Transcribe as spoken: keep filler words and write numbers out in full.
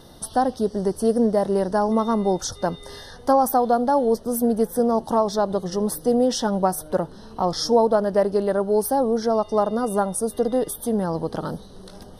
Кепілді тегін дәрілерді алмаған болып шықты. Талас ауданда отыз медициналық құрал жабдық жұмыс істемей шаң басып тұр. Ал Шу ауданы дәрігерлері болса өз жалақыларына заңсыз түрде үстеме алып отырған.